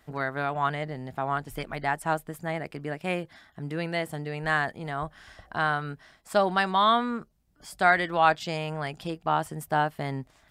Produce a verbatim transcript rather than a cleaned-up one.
wherever I wanted. And if I wanted to stay at my dad's house this night, I could be like, hey, I'm doing this, I'm doing that, you know. Um, so my mom started watching like Cake Boss and stuff, and